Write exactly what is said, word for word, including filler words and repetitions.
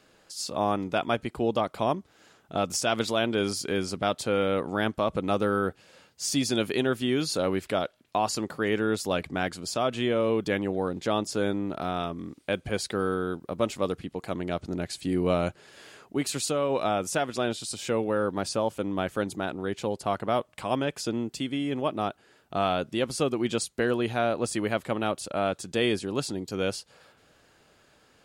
on that might be cool dot com. Uh, the Savage Land is is about to ramp up another season of interviews. Uh, we've got awesome creators like Mags Visaggio, Daniel Warren Johnson, um, Ed Piskor, a bunch of other people coming up in the next few uh, weeks or so. Uh, the Savage Land is just a show where myself and my friends Matt and Rachel talk about comics and T V and whatnot. Uh, the episode that we just barely had, let's see, we have coming out uh, today as you're listening to this,